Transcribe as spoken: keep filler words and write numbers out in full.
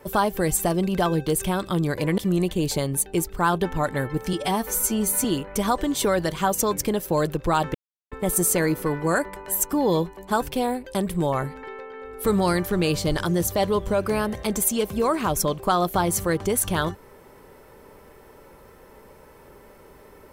Qualify for a seventy dollars discount on your internet communications is proud to partner with the F C C to help ensure that households can afford the broadband necessary for work, school, healthcare, and more. For more information on this federal program and to see if your household qualifies for a discount,